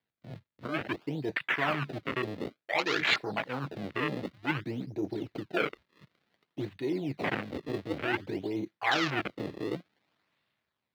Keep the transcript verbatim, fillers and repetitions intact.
Here's the thing that trying to compare with others for my own convenience would be the way to go. If they would find that it behaved the way I would behave,